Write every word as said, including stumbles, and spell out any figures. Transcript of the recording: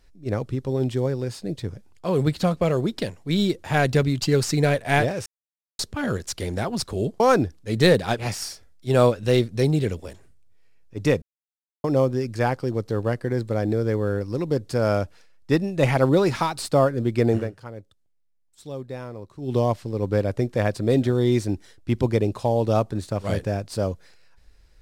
you know, people enjoy listening to it. Oh, and we can talk about our weekend. We had W T O C night at yes. Pirates game. That was cool. Fun. They did. I, yes. You know, they they needed a win. They did. I don't know the, exactly what their record is, but I know they were a little bit, uh, didn't, they had a really hot start in the beginning, mm-hmm. then kind of slowed down or cooled off a little bit. I think they had some injuries and people getting called up and stuff right. like that. So